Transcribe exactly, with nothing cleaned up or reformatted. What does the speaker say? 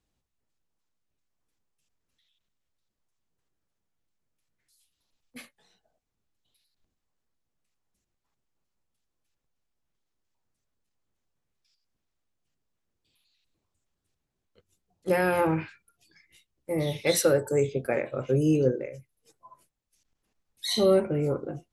Ya, eh, eso de codificar es horrible, horrible.